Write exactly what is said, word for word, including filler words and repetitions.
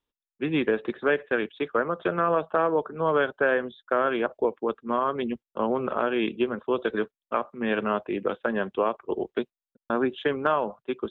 Vizītēs tiks veikts arī psihoemocionālā stāvokļa novērtējums, kā arī apkopot māmiņu un arī ģimenes locekļu apmierinātībā saņemto aprūpi. Līdz šim nav tikusi